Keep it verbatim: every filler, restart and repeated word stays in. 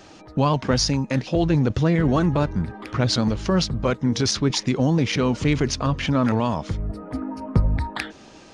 While pressing and holding the Player one button, press on the first button to switch the Only Show Favorites option on or off.